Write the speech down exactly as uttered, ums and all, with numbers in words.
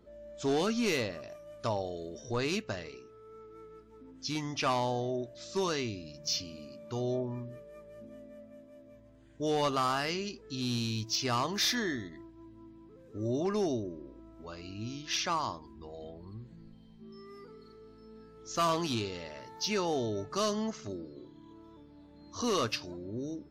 昨夜斗回北，今朝岁起东。我来以强势，无路为上农。桑野旧耕府，荷锄